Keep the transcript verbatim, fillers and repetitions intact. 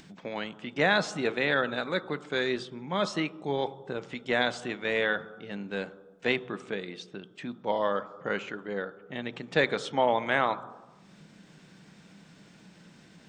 point. Fugacity of air in that liquid phase must equal the fugacity of air in the vapor phase, the two bar pressure of air. And it can take a small amount